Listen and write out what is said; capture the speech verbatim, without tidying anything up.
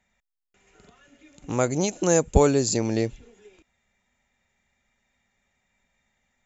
магнитное поле земли